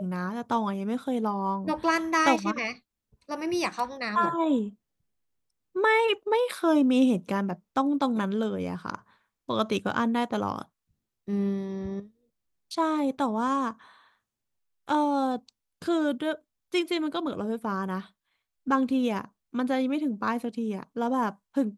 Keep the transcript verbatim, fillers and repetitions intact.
นะ แต่ตองอะยังไม่เคยลอง นกลั่นได้แต่ว่าใช่ไหม เราไม่มีอยากเข้าห้องใชน้ำหรอ ่ ไม่ ไม่เคยมีเหตุการณ์แบบต้องตรงนั้นเลยอะค่ะ ปกติก็อั้นได้ตลอด อืม ใช่ แต่ว่า เอ่อ คือด้วย จริง ๆ มันก็เหมือนรถไฟฟ้านะ บางทีอะมันจะยังไม่ถึงป้ายสักทีอะ แล้วแบบถึง